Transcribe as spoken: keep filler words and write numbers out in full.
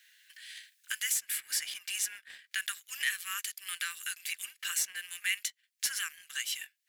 an dessen Fuß ich in diesem dann doch unerwarteten und auch irgendwie unpassenden Moment zusammenbreche.